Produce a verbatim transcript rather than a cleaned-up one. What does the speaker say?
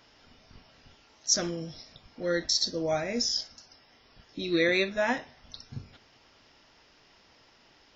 some words to the wise. Be wary of that.